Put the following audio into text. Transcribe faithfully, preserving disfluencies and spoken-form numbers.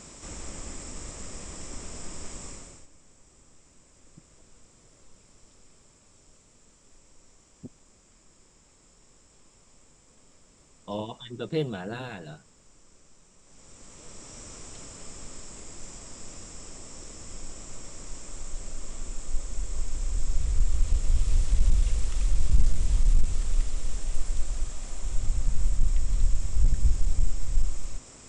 อ๋อเป็นประเภทหมาล่าเหรอ